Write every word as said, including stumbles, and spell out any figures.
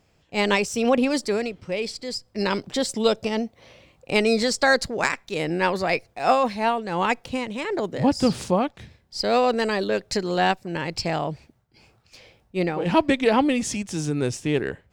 And I seen what he was doing. He placed his, and I'm just looking, and he just starts whacking. And I was like, oh, hell no, I can't handle this. What the fuck? So then I look to the left, and I tell, you know. Wait, how big, how many seats is in this theater?